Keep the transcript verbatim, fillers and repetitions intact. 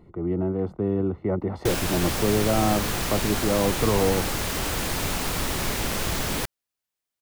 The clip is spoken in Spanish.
que viene desde el gigante asiático. ¿Nos puede dar, Patricia, otro